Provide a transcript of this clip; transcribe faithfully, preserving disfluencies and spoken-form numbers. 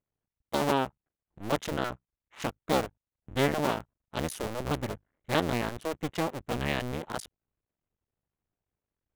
तवा, मचना, शक्कर, बेडवा आणि सोनभद्र ह्या न्हंयांचो तिच्या उपन्हयांनी आस्पाव